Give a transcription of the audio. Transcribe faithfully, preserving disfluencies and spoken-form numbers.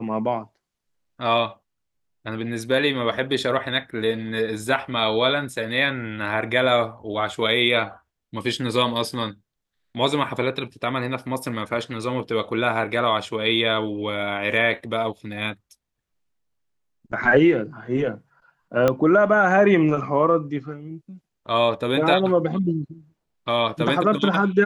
مع بعض. اه، انا بالنسبه لي ما بحبش اروح هناك لان الزحمه اولا، ثانيا هرجله وعشوائيه، مفيش نظام اصلا. معظم الحفلات اللي بتتعمل هنا في مصر ما فيهاش نظام، وبتبقى كلها هرجله وعشوائيه وعراك بقى وخناقات. ده حقيقة، ده حقيقة. آه كلها بقى هري من الحوارات دي، فاهم انت؟ اه طب انت فانا ما بحبش. اه طب انت انت حضرت بتروح. لحد